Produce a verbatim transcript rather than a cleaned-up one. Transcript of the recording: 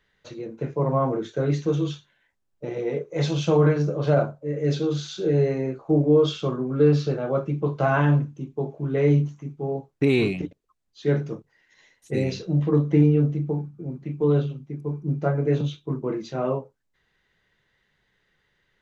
la siguiente forma, hombre, usted ha visto esos, eh, esos sobres, o sea, eh, esos eh, jugos solubles en agua tipo Tang, tipo Kool-Aid, tipo Sí, frutilla, ¿cierto? Es sí. un frutiño, un tipo, un tipo de esos, un tipo, un Tang de esos pulverizado